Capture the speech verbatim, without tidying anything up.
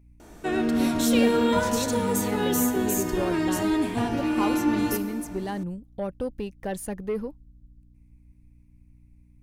House maintenance ਬਿੱਲਾਂ ਨੂੰ auto pay ਕਰ ਸਕਦੇ ਹੋ?